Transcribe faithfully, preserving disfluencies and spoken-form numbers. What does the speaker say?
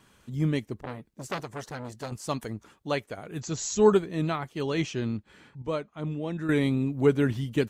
You make the point. It's not the first time he's done something like that. It's a sort of inoculation, but I'm wondering whether he gets